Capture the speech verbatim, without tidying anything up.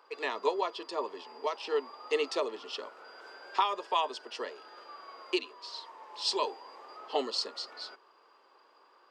Right now, go watch your television. Watch your any television show. How are the fathers portrayed? Idiots. Slow. Homer Simpsons.